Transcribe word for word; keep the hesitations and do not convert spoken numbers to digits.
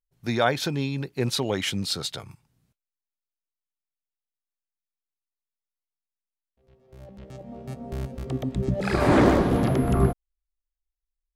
The Icynene Insulation System.